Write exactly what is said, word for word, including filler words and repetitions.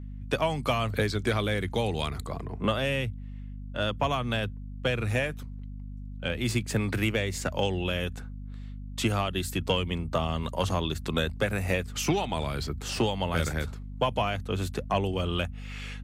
onkaan. Ei se nyt ihan leirikoulu ainakaan ole. No ei. Palanneet perheet, Isiksen riveissä olleet, jihadistitoimintaan osallistuneet perheet. Suomalaiset, Suomalaiset perheet. Vapaaehtoisesti alueelle